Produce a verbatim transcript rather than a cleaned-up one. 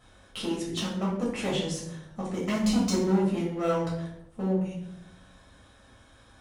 keys which unlock the treasures of the antediluvian world for me.